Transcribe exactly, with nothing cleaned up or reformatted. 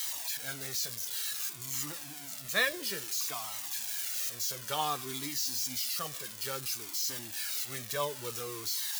And they said, vengeance, God. And so God releases these trumpet judgments, and we dealt with those